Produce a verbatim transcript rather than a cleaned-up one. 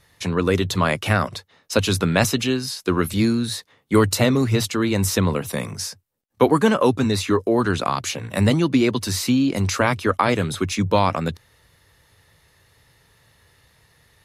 related to my account, such as the messages, the reviews, your Temu history, and similar things. But we're going to open this Your Orders option, and then you'll be able to see and track your items which you bought on the